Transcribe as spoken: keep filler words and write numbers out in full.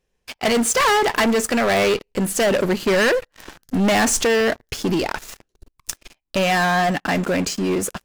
And instead, I'm just going to write, instead over here, master P D F. And I'm going to use a